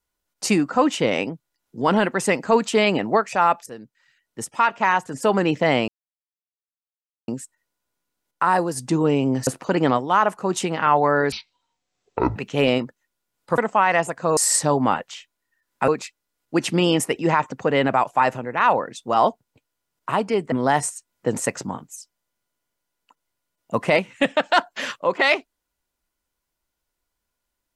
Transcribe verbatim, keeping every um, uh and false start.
to coaching, one hundred percent coaching and workshops and this podcast and so many things, I was doing, was putting in a lot of coaching hours. I became certified as a coach so much, which, which means that you have to put in about five hundred hours. Well, I did them in less than six months. Okay. Okay.